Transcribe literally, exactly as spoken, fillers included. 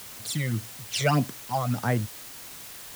to jump on the idea